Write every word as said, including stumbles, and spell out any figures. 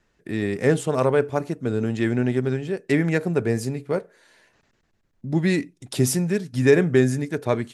Ee, en son arabayı park etmeden önce, evin önüne gelmeden önce, evim yakında benzinlik var. Bu bir kesindir. Giderim benzinlikte tabii ki.